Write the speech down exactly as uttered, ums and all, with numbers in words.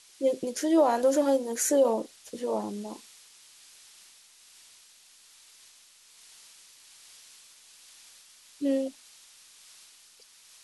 你你出去玩都是和你的室友出去玩吗？嗯